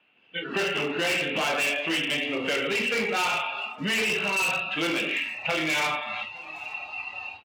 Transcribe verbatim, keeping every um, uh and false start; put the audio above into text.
The crystal created by that three-dimensional surface. These things are really hard to image. Tell you now,